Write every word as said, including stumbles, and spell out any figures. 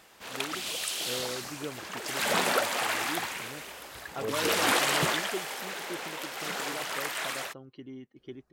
dele, é, digamos que começou a ficar isso, né? Agora ele tem noventa e cinco por cento de chance de virar sete cada ação que ele, que ele tem.